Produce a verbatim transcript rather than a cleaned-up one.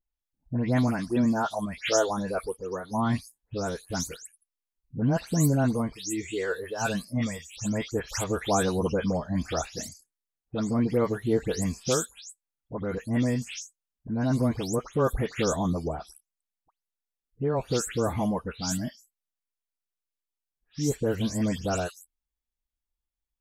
And again, when I'm doing that, I'll make sure I line it up with the red line so that it's centered. The next thing that I'm going to do here is add an image to make this cover slide a little bit more interesting. So I'm going to go over here to Insert, I'll go to Image, and then I'm going to look for a picture on the web. Here I'll search for a homework assignment, see if there's an image that I